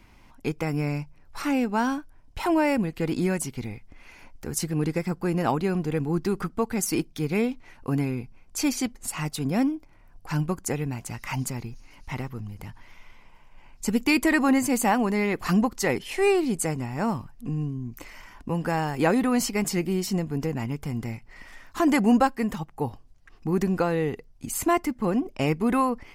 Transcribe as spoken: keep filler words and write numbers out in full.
이 땅에 화해와 평화의 물결이 이어지기를, 또 지금 우리가 겪고 있는 어려움들을 모두 극복할 수 있기를 오늘 칠십사 주년 광복절을 맞아 간절히 바라봅니다. 자, 빅데이터를 보는 세상, 오늘 광복절 휴일이잖아요. 음, 뭔가 여유로운 시간 즐기시는 분들 많을 텐데 헌데 문 밖은 덥고 모든 걸 스마트폰 앱으로